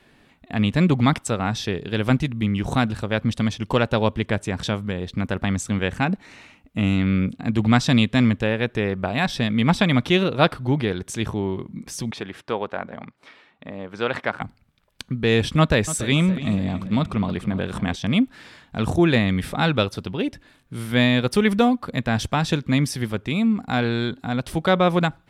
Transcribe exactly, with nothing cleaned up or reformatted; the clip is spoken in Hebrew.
אני אתן דוגמה קצרה שרלוונטית במיוחד לחוויית משתמש של כל אתר או אפליקציה עכשיו בשנת אלפיים עשרים ואחת. הדוגמה שאני אתן מתארת בעיה שממה שאני מכיר רק גוגל הצליחו סוג של לפתור אותה עד היום. וזה הולך ככה. בשנות ה-עשרים, הקודמות, כלומר לפני בערך מאה שנים, הלכו למפעל בארצות הברית ורצו לבדוק את ההשפעה של תנאים סביבתיים על, על התפוקה בעבודה.